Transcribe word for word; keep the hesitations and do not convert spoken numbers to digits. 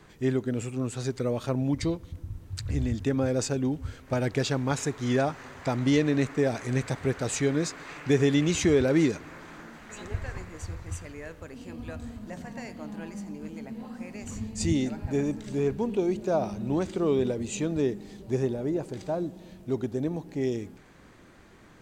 es lo que a nosotros nos hace trabajar mucho en el tema de la salud para que haya más equidad también en, este, en estas prestaciones desde el inicio de la vida. ¿Se nota desde su especialidad, por ejemplo, la falta de controles a nivel de las mujeres? Sí, desde, desde el punto de vista nuestro, de la visión de desde la vida fetal, lo que tenemos que